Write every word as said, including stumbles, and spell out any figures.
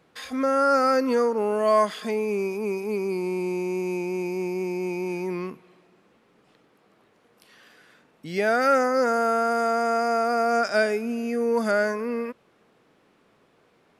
الرحمن الرحيم يا أيها